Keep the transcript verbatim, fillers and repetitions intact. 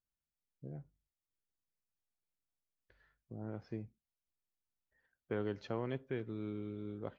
Mira, algo así. Pero que el chabón este, el